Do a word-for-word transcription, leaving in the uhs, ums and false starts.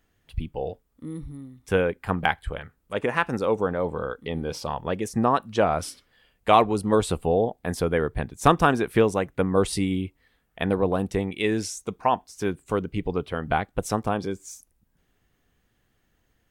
to people mm-hmm. to come back to him. Like it happens over and over in this psalm. Like it's not just God was merciful and so they repented. Sometimes it feels like the mercy and the relenting is the prompt to, for the people to turn back. But sometimes it's